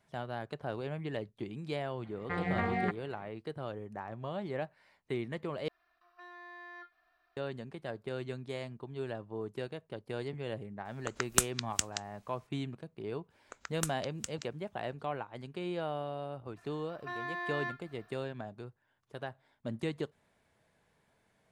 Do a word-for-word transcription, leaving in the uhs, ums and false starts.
sao ta, cái thời của em giống như là chuyển giao giữa cái thời của chị với lại cái thời đại mới vậy đó. Thì nói chung là em chơi những cái trò chơi dân gian cũng như là vừa chơi các trò chơi giống như là hiện đại như là chơi game hoặc là coi phim các kiểu. Nhưng mà em em cảm giác là em coi lại những cái ờ, hồi xưa á, em cảm giác chơi những cái trò chơi mà cứ sao ta, mình chơi trực